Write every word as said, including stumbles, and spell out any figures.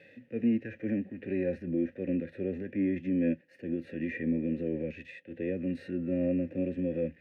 Pewnie i też poziom kultury jazdy, bo już po rondach coraz lepiej jeździmy. Z tego co dzisiaj mogłem zauważyć tutaj jadąc na, na tę rozmowę.